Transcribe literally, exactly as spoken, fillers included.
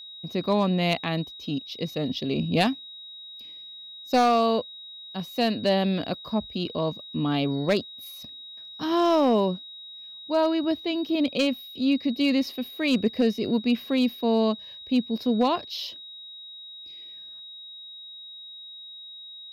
to go on there and teach, essentially. Yeah. So I sent them a copy of my rates. Oh, well, we were thinking if you could do this for free because it would be free for people to watch.